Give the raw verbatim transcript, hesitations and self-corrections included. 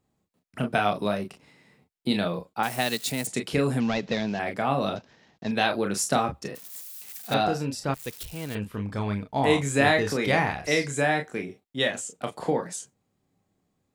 about like, you know, I had a chance to kill him right there in that gala, and that would have stopped it. That uh, doesn't stop the cannon from going off. Exactly. With this gas. Exactly. Yes, of course.